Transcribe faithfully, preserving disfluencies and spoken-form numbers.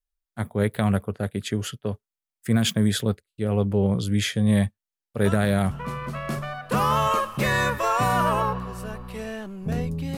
ako account, ako taký, či už sú to finančné výsledky alebo zvýšenie predaja.